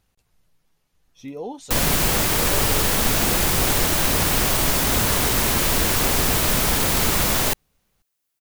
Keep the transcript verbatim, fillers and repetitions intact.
She also